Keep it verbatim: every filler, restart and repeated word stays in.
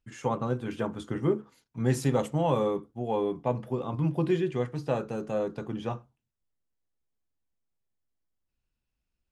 je suis sur Internet, je dis un peu ce que je veux, mais c'est vachement euh, pour euh, pas me pro- un peu me protéger, tu vois. Je sais pas si t'as, t'as, t'as, t'as connu ça.